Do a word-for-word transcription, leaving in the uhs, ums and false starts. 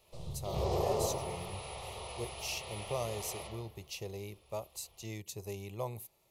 entire airstream, which implies it will be chilly, but due to the long